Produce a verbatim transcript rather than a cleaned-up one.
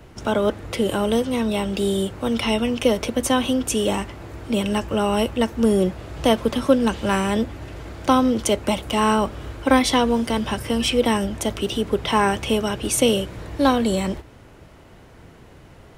ปรดถือเอาเลิกงามยามดีวันคล้ายวันเกิดเทพเจ้าเฮ่งเจียเหรียญหลักร้อยหลักหมื่นแต่พุทธคุณหลักล้านต้อมเจ็ดแปดเก้าราชาวงการพระเครื่องชื่อดังจัดพิธีพุทธาเทวาภิเษกเหล่าเหรียญ